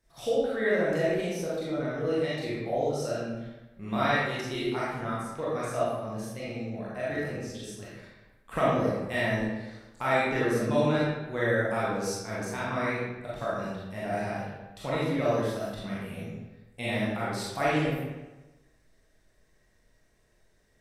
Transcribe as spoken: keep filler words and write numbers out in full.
whole career that I'm dedicating stuff to and I'm really into, all of a sudden, my it, it I cannot support myself on this thing anymore. Everything's just like crumbling. And I there was a moment where I was I was at my apartment and I had twenty-three dollars left to my name, and I was fighting